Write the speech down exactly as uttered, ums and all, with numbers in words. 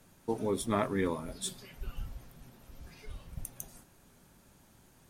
was not realized.